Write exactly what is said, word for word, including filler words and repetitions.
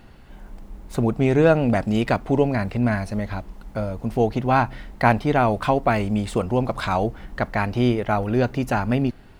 สมมติมีเรื่องแบบนี้กับผู้ร่วมงานขึ้นมาใช่ไหมครับคุณโฟคิดว่าการที่เราเข้าไปมีส่วนร่วมกับเขากับการที่เราเลือกที่จะไม่มี